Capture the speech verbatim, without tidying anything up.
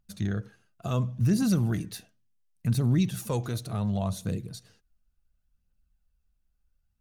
year. Um, this is a REIT. It's a REIT focused on Las Vegas.